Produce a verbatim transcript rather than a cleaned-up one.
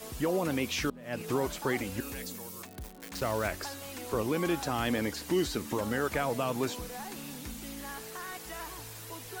you'll want to make sure to add throat spray to your next order of X R X. For a limited time and exclusive for America Out Loud listeners,